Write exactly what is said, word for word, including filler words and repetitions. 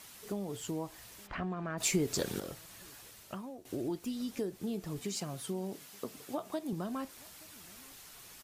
跟我说他妈妈确诊了，然后我第一个念头就想说，我我你妈妈